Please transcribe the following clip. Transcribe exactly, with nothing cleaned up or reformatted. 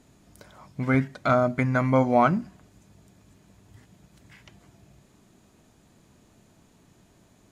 with uh, pin number one.